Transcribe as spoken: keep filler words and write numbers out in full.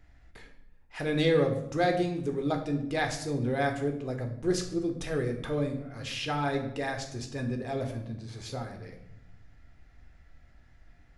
had an air of dragging the reluctant gas cylinder after it like a brisk little terrier towing a shy, gas-distended elephant into society.